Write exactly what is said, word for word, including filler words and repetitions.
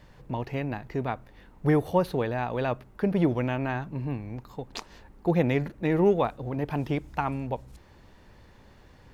Mountain น่ะคือแบบวิวโคตรสวยเลยอะเวลาขึ้นไปอยู่บนนั้นนะอือกูเห็นในในรูปอะโอ้โหในพันทิปตามแบบ